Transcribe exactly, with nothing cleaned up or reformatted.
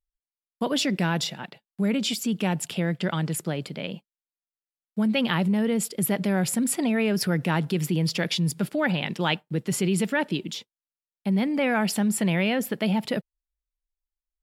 What was your God shot? Where did you see God's character on display today? One thing I've noticed is that there are some scenarios where God gives the instructions beforehand, like with the cities of refuge. And then there are some scenarios that they have to